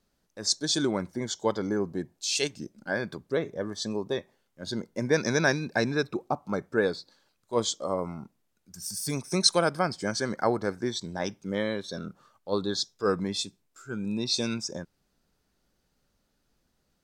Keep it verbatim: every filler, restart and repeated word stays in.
especially when things got a little bit shaky. I needed to pray every single day. You know, and then and then I I needed to up my prayers because um the thing things got advanced. You understand me? I would have these nightmares and all these permission premonitions and